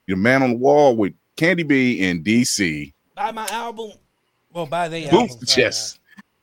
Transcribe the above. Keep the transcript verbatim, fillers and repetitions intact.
your man on the wall with Candy B in D C. Buy my album. Well, buy the album. Boost the chest.